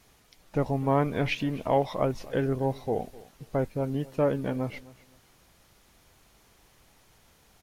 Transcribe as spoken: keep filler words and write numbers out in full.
Der Roman erschien auch als El Rojo bei Planeta in einer